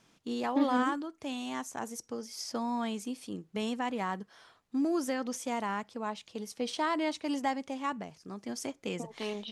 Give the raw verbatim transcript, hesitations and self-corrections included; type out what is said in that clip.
E ao Uhum. lado tem as, as exposições, enfim, bem variado. Museu do Ceará, que eu acho que eles fecharam e acho que eles devem ter reaberto, não tenho certeza. Entendi.